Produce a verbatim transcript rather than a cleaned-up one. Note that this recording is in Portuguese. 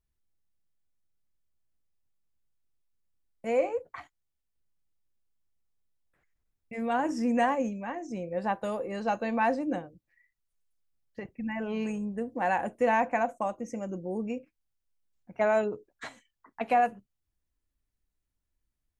Ei, imagina aí, imagina. Eu já tô, eu já tô imaginando. Gente, que não é lindo. Mara- Tirar aquela foto em cima do bug, aquela, aquela,